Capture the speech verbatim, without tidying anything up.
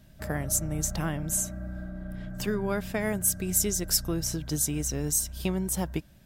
occurrence in these times. Through warfare and species-exclusive diseases, humans have become